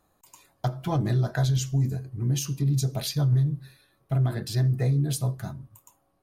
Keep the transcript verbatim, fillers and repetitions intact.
Actualment la casa és buida, només s'utilitza parcialment per magatzem d'eines del camp.